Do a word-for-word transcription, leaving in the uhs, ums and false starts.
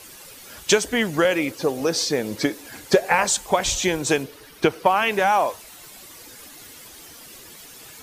Just be ready to listen, to, to ask questions, and to find out